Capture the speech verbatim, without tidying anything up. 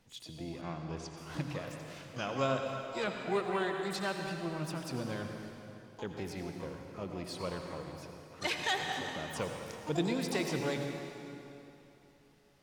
to be on this podcast. No, uh, you know, we're, we're reaching out to people we want to talk to, and they're they're busy with their ugly sweater parties. Like that. So, but the news takes a break.